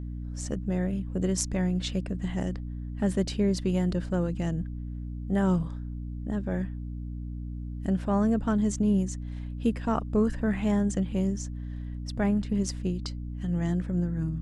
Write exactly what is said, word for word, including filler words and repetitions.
said Mary, with a despairing shake of the head, as the tears began to flow again. "No, never." And falling upon his knees, he caught both her hands in his, sprang to his feet, and ran from the room.